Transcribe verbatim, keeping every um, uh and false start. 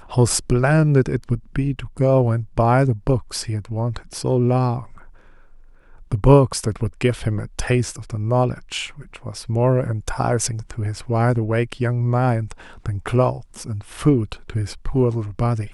how splendid it would be to go and buy the books he had wanted so long. The books that would give him a taste of the knowledge, which was more enticing to his wide-awake young mind than clothes and food to his poor little body.